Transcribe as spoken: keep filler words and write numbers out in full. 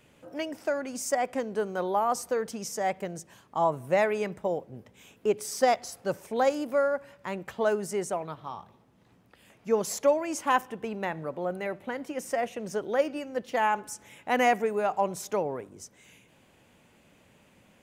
Opening thirty seconds and the last thirty seconds are very important. It sets the flavor and closes on a high. Your stories have to be memorable, and there are plenty of sessions at Lady and the Champs and everywhere on stories.